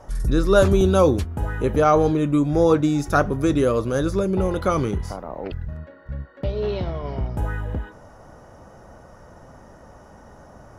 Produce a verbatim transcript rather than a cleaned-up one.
Just let me know if y'all want me to do more of these type of videos, man. Just let me know in the comments. Damn.